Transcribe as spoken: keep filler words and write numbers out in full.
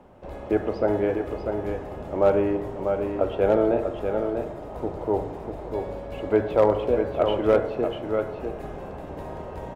ये प्रसंग है ये प्रसंग है हमारी हमारी चैनल ने चैनल ने खूब खूब खूब खूब शुभेच्छाओं છે આશીર્વાદ છે આશીર્વાદ છે